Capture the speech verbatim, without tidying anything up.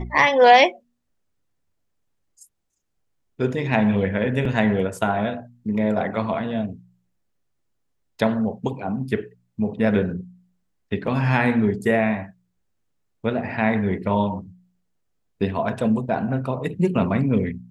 Hai người. Tôi thích hai người hết chứ hai người là sai á. Nghe lại câu hỏi nha. Trong một bức ảnh chụp một gia đình thì có hai người cha với lại hai người con, thì hỏi trong bức ảnh nó có ít nhất là mấy người?